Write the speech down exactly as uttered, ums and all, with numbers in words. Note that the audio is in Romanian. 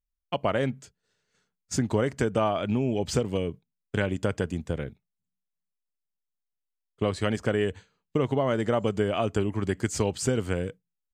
aparent sunt corecte, dar nu observă realitatea din teren. Klaus Iohannis, care e preocupat mai degrabă de alte lucruri decât să observe